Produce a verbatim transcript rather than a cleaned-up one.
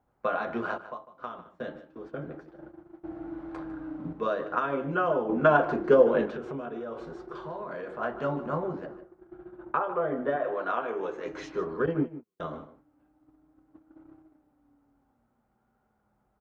but I do have common sense to a certain extent. But I know not to go into somebody else's car if I don't know them. I learned that when I was extremely young.